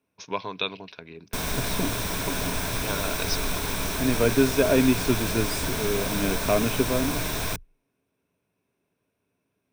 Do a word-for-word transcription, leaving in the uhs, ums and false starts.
Aufmachen und dann runtergehen. Ach so, okay. Ja, also Ah, ne, weil das ist ja eigentlich so dieses, äh, amerikanische Weihnachten.